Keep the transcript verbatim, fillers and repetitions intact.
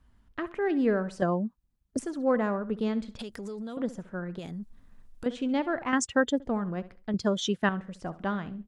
After a year or so, Missus Wardour began to take a little notice of her again, but she never asked her to Thornwick until she found herself dying.